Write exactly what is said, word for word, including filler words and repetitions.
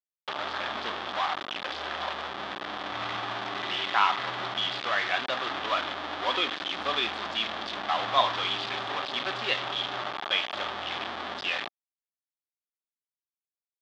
程度话题的时候，李大徒弟率然的论断我对痞子为自己母亲祷告这一事所提的建议被证明简